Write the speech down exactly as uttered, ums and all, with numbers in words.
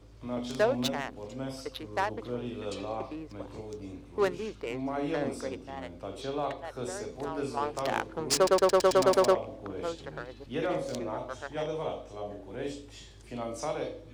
So chanced that she sat between the beeswax, who in these days was very great vanity, and that very tall Longstaff, whom so so so so so so so close to her as if she didn't for her head. Finanțare